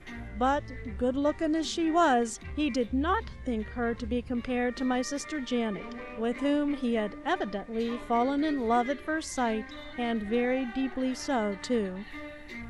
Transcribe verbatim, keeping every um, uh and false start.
But, good-looking as she was, he did not think her to be compared to my sister Janet, with whom he had evidently fallen in love at first sight, and very deeply so, too.